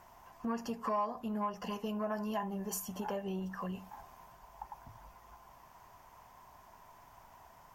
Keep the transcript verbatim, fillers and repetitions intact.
Molti call, inoltre, vengono ogni anno investiti dai veicoli.